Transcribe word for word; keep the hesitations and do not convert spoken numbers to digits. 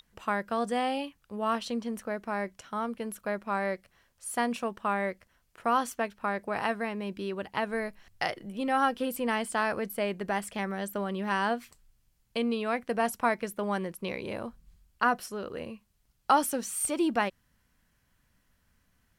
park all day. Washington Square Park, Tompkins Square Park, Central Park, Prospect Park, wherever it may be, whatever. Uh, you know how Casey Neistat would say the best camera is the one you have? In New York, the best park is the one that's near you. Absolutely. Also, City Bike.